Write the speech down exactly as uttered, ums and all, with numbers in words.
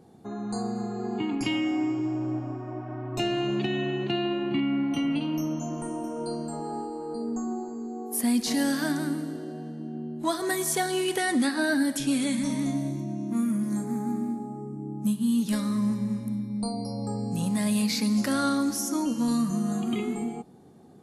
在这我们相遇的那天，嗯，你用你那眼神告诉我，